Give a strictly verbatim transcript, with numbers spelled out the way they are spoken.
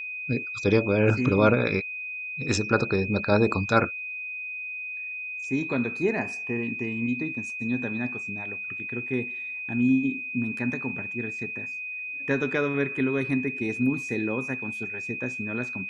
Me gustaría poder probar Sí, eh, ese plato que me acabas de contar. sí, cuando quieras, te, te invito y te enseño también a cocinarlo, porque creo que a mí me encanta compartir recetas. ¿Te ha tocado ver que luego hay gente que es muy celosa con sus recetas y no las comparte?